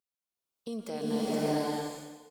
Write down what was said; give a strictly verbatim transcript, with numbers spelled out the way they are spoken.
Internet.